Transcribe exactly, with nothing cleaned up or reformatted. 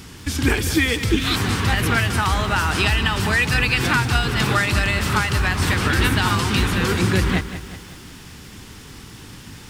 That's it. That's what it's all about. You gotta know where to go to get tacos and where to go to find the best strippers. So, and good